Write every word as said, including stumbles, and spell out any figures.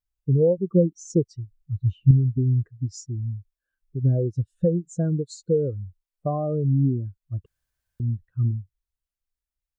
In all the great city not a human being could be seen, but there was a faint sound of stirring, far and near, like wind coming.